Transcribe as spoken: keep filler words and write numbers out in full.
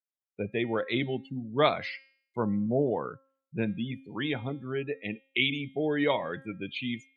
that they were able to rush for more than the three hundred eighty-four yards that the Chiefs